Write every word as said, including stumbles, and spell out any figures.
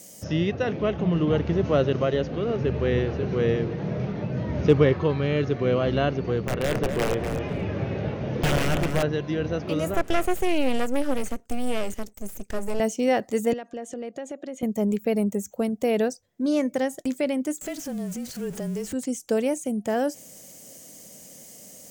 Sí, tal cual, como un lugar que se puede hacer varias cosas, se puede, se puede, se puede comer, se puede bailar, se puede farrear, se puede, se puede hacer diversas cosas. En esta plaza se viven las mejores actividades artísticas de la ciudad. Desde la plazoleta se presentan diferentes cuenteros, mientras diferentes personas disfrutan de sus historias sentados